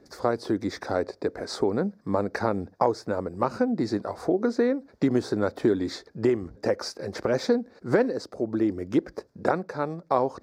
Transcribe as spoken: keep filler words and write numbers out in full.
Freizügigkeit der Personen. Man kann Ausnahmen machen, die sind auch vorgesehen. Die müssen natürlich dem Text entsprechen. Wenn es Probleme gibt, dann kann auch